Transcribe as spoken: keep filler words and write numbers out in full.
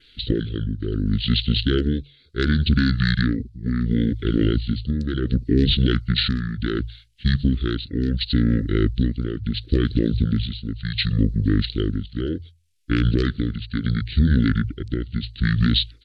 five hundred battle resistance level. And in today's video, we will analyze this move, and I would also like to show you that Kiefer has also uh, broken out this quite long term resistance of Ichimoku Bear's Cloud as well. And right now it is getting accumulated above this previous